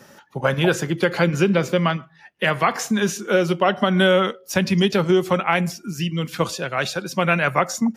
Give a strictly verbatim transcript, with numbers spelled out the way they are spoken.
Wobei, nee, das ergibt ja keinen Sinn, dass wenn man erwachsen ist, äh, sobald man eine Zentimeterhöhe von eins Komma siebenundvierzig erreicht hat, ist man dann erwachsen.